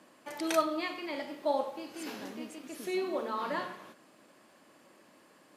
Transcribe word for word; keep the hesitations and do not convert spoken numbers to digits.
Trường nha, cái này là cái cột, cái, cái, cái, cái, cái, cái feel của nó đó.